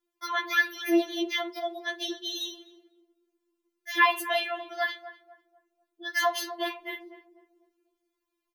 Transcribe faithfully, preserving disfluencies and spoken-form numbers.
Eyes by your blood, look out for